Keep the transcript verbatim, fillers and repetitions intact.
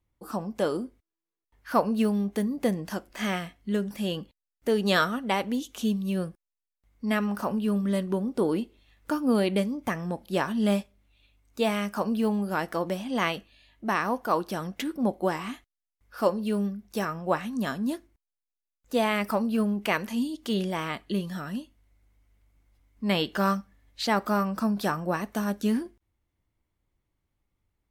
Khổng Tử. Khổng Dung tính tình thật thà, lương thiện, từ nhỏ đã biết khiêm nhường. Năm Khổng Dung lên bốn tuổi, có người đến tặng một giỏ lê. Cha Khổng Dung gọi cậu bé lại, bảo cậu chọn trước một quả. Khổng Dung chọn quả nhỏ nhất. Cha Khổng Dung cảm thấy kỳ lạ, liền hỏi: Này con, sao con không chọn quả to chứ?